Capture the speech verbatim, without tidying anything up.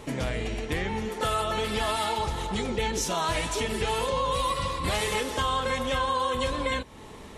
Ngày đêm ta bên nhau những đêm dài chiến đấu, ngày đêm ta bên nhau những đêm